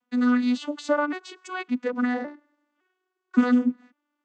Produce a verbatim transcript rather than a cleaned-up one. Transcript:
그는 이 속 사람에 집중했기 때문에 그는